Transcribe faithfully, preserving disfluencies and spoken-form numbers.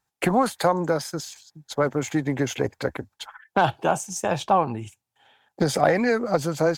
gewusst haben, dass es zwei verschiedene Geschlechter gibt. Ja, das ist ja erstaunlich. Das eine, also das heißt,